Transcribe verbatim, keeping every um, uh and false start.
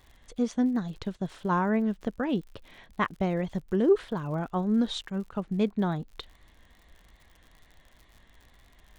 'Tis the night of the flowering of the brake, that beareth a blue flower on the stroke of midnight.